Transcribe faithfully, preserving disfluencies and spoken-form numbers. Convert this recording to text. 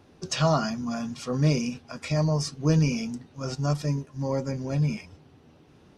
A time when, for me, a camel's whinnying was nothing more than whinnying.